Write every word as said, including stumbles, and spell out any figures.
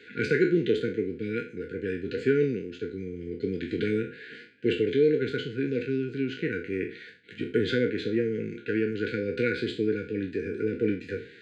¿Hasta qué punto está preocupada la propia Diputación, usted como, como diputada, pues por todo lo que está sucediendo alrededor del euskera, que yo pensaba que, sabían, que habíamos dejado atrás esto de la, politi la politización?